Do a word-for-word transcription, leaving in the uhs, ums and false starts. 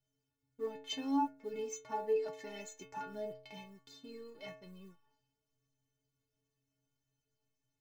Rochor Police Public Affairs Department and Kew Avenue.